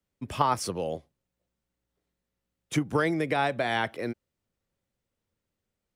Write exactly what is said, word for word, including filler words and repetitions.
impossible to bring the guy back and